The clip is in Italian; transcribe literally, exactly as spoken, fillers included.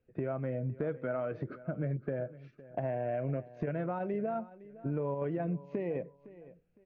effettivamente, però sicuramente è un'opzione valida. Lo Yangtze